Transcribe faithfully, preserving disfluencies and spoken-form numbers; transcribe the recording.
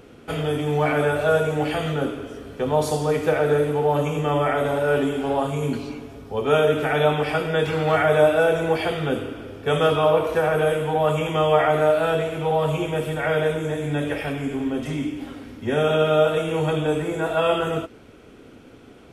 محمد وعلى آل محمد كما صليت على إبراهيم وعلى آل إبراهيم وبارك على محمد وعلى آل محمد كما باركت على إبراهيم وعلى آل إبراهيم في العالمين إنك حميد مجيد. يا أيها الذين آمنوا